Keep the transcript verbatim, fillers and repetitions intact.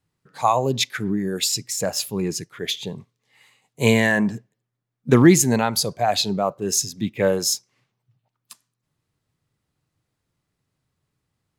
college career successfully as a Christian. And the reason that I'm so passionate about this is because